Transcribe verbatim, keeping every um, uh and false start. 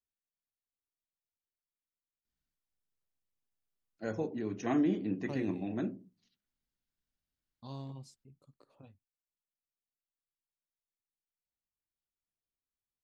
I hope you'll join me in は taking a い。moment. ああ、性格。はい。